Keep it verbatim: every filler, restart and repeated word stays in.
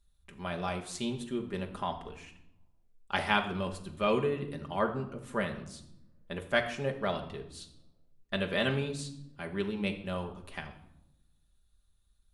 of my life seems to have been accomplished. I have the most devoted and ardent of friends and affectionate relatives, and of enemies I really make no account.